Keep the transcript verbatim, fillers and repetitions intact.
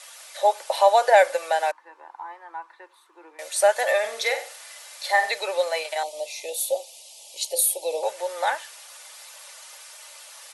Top hava derdim ben akrebe. Aynen, akrep su grubuymuş. Zaten önce kendi grubunla iyi anlaşıyorsun. İşte su grubu bunlar.